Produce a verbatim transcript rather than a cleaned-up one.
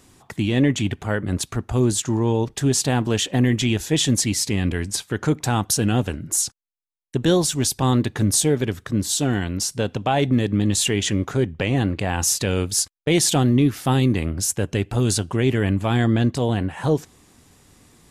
the Energy Department's proposed rule to establish energy efficiency standards for cooktops and ovens. The bills respond to conservative concerns that the Biden administration could ban gas stoves based on new findings that they pose a greater environmental and health